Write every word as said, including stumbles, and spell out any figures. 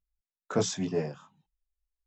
Coswiller.